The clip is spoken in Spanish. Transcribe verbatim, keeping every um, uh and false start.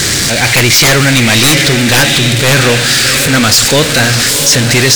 acariciar un animalito, un gato, un perro, una mascota, sentir